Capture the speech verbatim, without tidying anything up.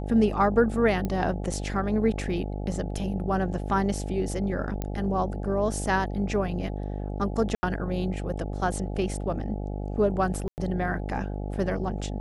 From the arbored veranda of this charming retreat is obtained one of the finest views in Europe, and while the girls sat enjoying it, Uncle John arranged with a pleasant-faced woman, who had once lived in America, for their luncheon.